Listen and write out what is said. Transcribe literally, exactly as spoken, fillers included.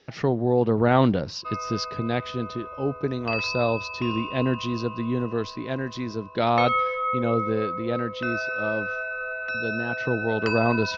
natural world around us. It's this connection to opening ourselves to the energies of the universe, the energies of God, you know, the, the energies of the natural world around us.